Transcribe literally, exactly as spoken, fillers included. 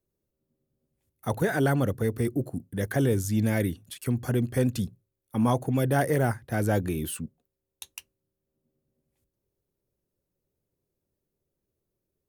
Akwai alamar faifai uku da kalar zinare cikin farin fenti amma kuma da'ira ta zagaye su.